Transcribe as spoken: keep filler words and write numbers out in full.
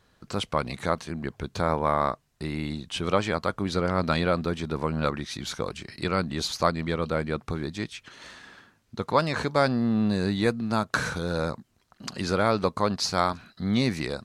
Też pani Katrin mnie pytała, i czy w razie ataku Izraela na Iran dojdzie do wojny na Bliskim Wschodzie? Iran jest w stanie miarodajnie odpowiedzieć? Dokładnie chyba jednak Izrael do końca nie wie,